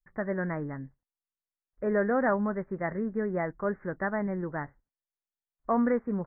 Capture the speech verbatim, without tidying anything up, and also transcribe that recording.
costa de Long Island. El olor a humo de cigarrillo y alcohol flotaba en el lugar. Hombres y mujeres